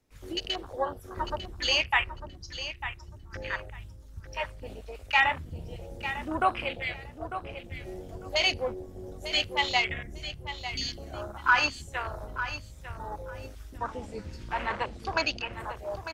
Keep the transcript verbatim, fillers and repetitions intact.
We can also have a play time, play time, chess खेलिए, carrom खेलिए, ludo खेल रहे हैं, लूडो खेल रहे हैं, very good, snake and ladder, snake and ladder, ice, ice, ice, what is it? Another, so many games, so many.